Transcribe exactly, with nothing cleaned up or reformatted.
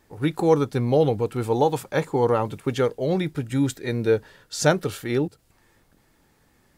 recorded in mono but with a lot of echo around it, which are only produced in the center field.